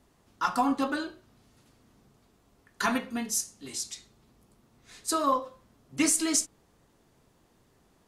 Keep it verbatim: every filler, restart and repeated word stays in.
accountable commitments list. So this list